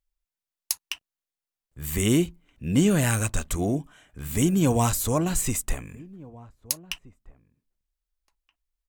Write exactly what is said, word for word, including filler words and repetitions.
Thĩ nĩyo ya gatatũ thĩinĩ wa solar system.